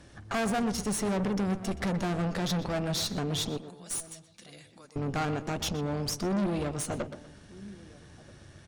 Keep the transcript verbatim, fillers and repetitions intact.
A znam da ćete se i obradovati kada vam kažem ko je naš današnji gost. Pre godinu dana tačno u ovom studiju i evo sada